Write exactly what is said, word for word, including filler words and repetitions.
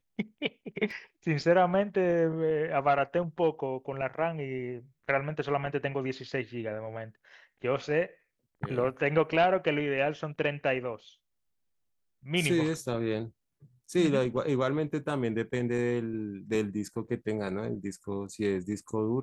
Sinceramente, eh, abaraté un poco con la RAM y realmente solamente tengo dieciséis gigas de momento. Yo sé, lo Ok. tengo claro que lo ideal son treinta y dos mínimo. Sí, está bien. Sí, lo Ujú. igua- igualmente también depende del, del disco que tenga, ¿no? El disco, si es disco duro